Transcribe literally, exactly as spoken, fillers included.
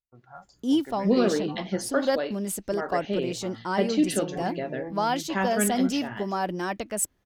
ಈ foundation Surat municipal corporation ಆಯೋಜಿಸಿದ್ದ ವಾರ್ಷಿಕ ಸಂಜೀವ್ ಕುಮಾರ್ ನಾಟಕ